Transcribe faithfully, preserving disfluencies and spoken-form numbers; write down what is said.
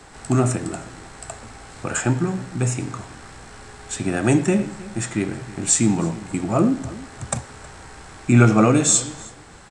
una celda, por ejemplo B cinco. Seguidamente escribe el símbolo igual y los valores